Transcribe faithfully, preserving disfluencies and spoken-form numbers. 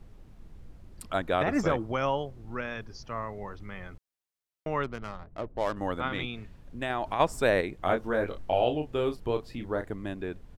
I gotta That is say, a well-read Star Wars man. More than I. Uh, far more than I me. Mean, now, I'll say, I've read all of those books he recommended